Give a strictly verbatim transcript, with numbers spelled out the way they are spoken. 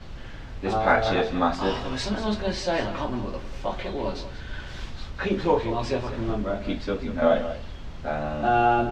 This uh, patch here is massive. Oh, there was something I was going to say and I can't remember what the fuck it was. Keep talking, I'll see if I can remember it. Keep talking, alright. Um, um,